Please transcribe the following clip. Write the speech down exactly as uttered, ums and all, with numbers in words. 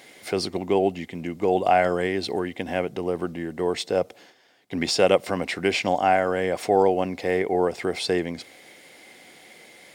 physical gold. You can do gold I R As, or you can have it delivered to your doorstep. It can be set up from a traditional I R A, a four oh one K, or a thrift savings.